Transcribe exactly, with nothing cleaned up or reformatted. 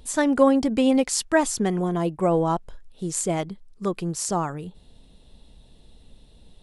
"I'm going to be an expressman when I grow up," he said, looking sorry.